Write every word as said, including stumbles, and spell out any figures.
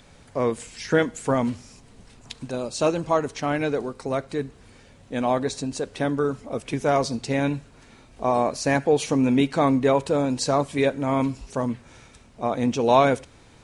of shrimp from the southern part of China that were collected in August and September of two thousand ten, uh, samples from the Mekong Delta in South Vietnam from uh, in July of